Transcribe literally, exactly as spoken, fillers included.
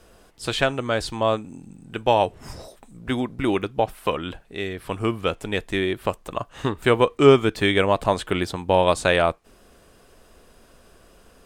så kände mig som att det bara blod, blodet bara föll i, från huvudet ner till fötterna. Mm. För jag var övertygad om att han skulle liksom bara säga att